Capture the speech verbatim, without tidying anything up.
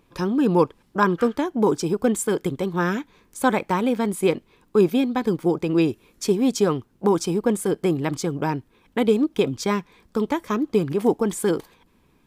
tháng mười một, đoàn công tác Bộ Chỉ huy Quân sự tỉnh Thanh Hóa do Đại tá Lê Văn Diện, Ủy viên Ban Thường vụ Tỉnh ủy, Chỉ huy trưởng Bộ Chỉ huy Quân sự tỉnh làm trưởng đoàn đã đến kiểm tra công tác khám tuyển nghĩa vụ quân sự